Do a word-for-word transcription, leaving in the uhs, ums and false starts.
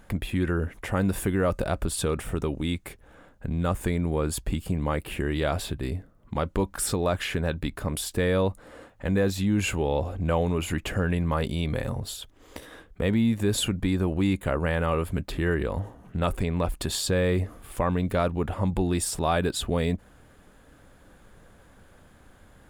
computer trying to figure out the episode for the week, and nothing was piquing my curiosity. My book selection had become stale, and as usual, no one was returning my emails. Maybe this would be the week I ran out of material. Nothing left to say. Farming God would humbly slide its way.